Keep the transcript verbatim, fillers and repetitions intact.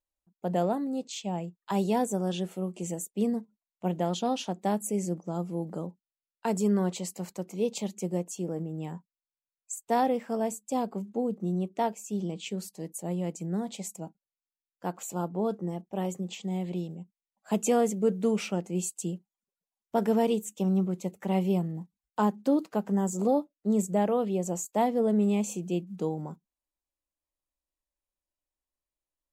подала мне чай, а я, заложив руки за спину, продолжал шататься из угла в угол. Одиночество в тот вечер тяготило меня. Старый холостяк в будни не так сильно чувствует свое одиночество, как в свободное праздничное время. Хотелось бы душу отвести, поговорить с кем-нибудь откровенно. А тут, как назло, нездоровье заставило меня сидеть дома.